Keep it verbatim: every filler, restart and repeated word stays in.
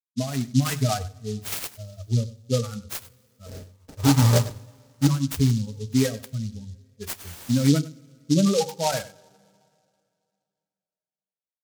My my guy is uh, Will, Will Anderson. Uh, he had nineteen or the D L twenty-one this week. You know, he went, he went a little quiet